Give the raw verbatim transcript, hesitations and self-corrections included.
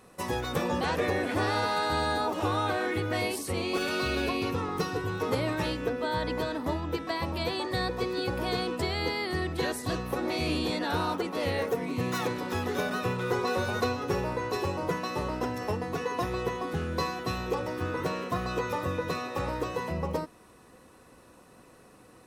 No matter how hard it may seem, there ain't nobody gonna hold you back. Ain't nothing you can't do. Just look for me and I'll be there for you.